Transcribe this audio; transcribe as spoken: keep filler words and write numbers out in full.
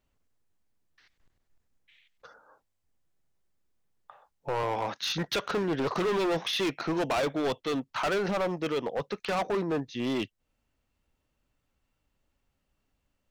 와, 진짜 큰일이다. 그러면 혹시 그거 말고 어떤 다른 사람들은 어떻게 하고 있는지,